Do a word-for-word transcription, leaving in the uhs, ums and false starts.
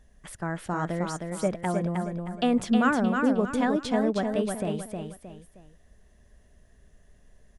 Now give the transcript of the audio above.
Ask our fathers, said Eleanor, and tomorrow we will tell each other what they say.